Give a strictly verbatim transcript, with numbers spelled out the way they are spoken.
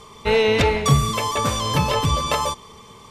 ए